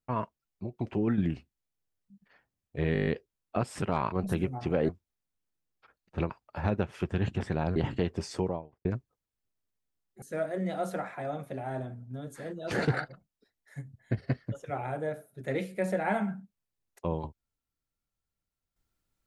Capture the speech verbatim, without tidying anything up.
اه ممكن تقول لي آه، اسرع، ما انت جبت بقى إيه؟ طالما هدف في تاريخ كاس العالم، إيه حكايه السرعه وكده؟ سألني أسرع حيوان في العالم، إنما تسألني أسرع هدف. أسرع هدف في تاريخ كأس العالم. اه